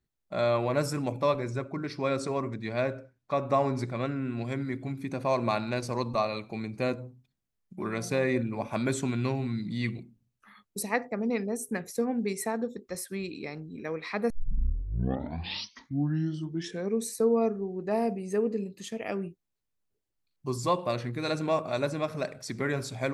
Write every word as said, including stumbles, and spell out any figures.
آه، وانزل محتوى جذاب كل شويه، صور وفيديوهات. كات داونز كمان مهم، يكون في تفاعل مع الناس، ارد على الكومنتات والرسائل واحمسهم انهم يجوا. وساعات كمان الناس نفسهم بيساعدوا في التسويق، يعني لو الحدث ستوريز وبيشيروا الصور، وده بيزود الانتشار قوي. بالظبط، علشان كده لازم أ- لازم اخلق اكسبيرينس حلو